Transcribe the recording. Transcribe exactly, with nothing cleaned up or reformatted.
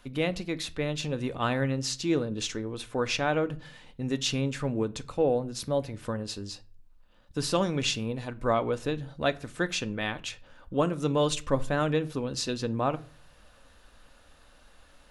gigantic expansion of the iron and steel industry was foreshadowed in the change from wood to coal in the smelting furnaces. The sewing machine had brought with it, like the friction match, one of the most profound influences in modern